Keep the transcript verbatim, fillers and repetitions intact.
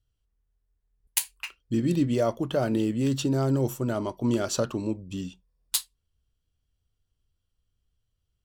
bibiri byakutaano eby'ekinaana ofuna amakumi asatu mu bbiri.